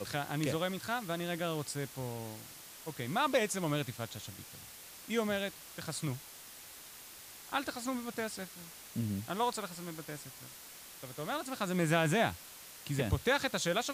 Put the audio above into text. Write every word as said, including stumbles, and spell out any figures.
אני זורם איתך, ואני רגע רוצה פה... אוקיי, מה בעצם אומרת יפעת שאשא ביטון? היא אומרת, תחסנו. אל תחסנו בבתי הספר. אני לא רוצה לחסן בבתי הספר. עכשיו, אתה אומר לעצמך, זה מזעזע. כי זה פותח את השאלה של